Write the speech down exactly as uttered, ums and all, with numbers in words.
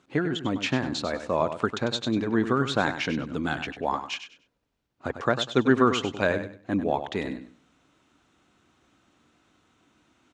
Here's my chance, I thought, for testing the reverse action of the magic watch. I pressed the reversal peg and walked in.